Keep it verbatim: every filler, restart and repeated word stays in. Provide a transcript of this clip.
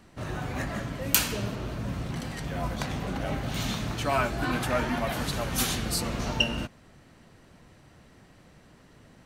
Yeah, I'm trying. I'm gonna try to do my first competition this summer.